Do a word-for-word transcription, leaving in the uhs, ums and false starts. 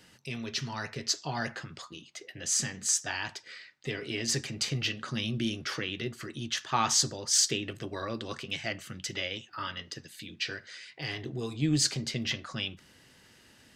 in which markets are complete, in the sense that there is a contingent claim being traded for each possible state of the world looking ahead from today on into the future, and we'll use contingent claim